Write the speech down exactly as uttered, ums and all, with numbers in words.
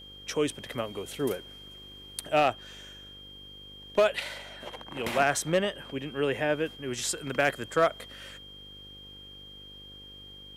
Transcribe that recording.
choice but to come out and go through it. Uh, but, you know, last minute, we didn't really have it. It was just sitting in the back of the truck.